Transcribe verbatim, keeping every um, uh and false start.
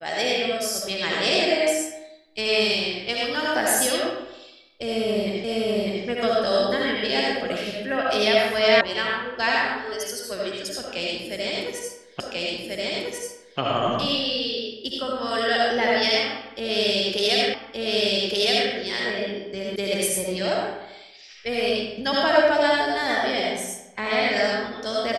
llevaderos o bien alegres. Eh, en una ocasión eh, eh, me contó una amiga que, por ejemplo, ella fue a ver a un lugar, a uno de estos pueblitos, porque hay diferentes, porque hay diferentes. Ajá. Y, y como lo, la había, eh, que ella, eh, que ella venía del, del, del exterior, eh, no paró pagando nada, ¿ves? A ella le da un montón de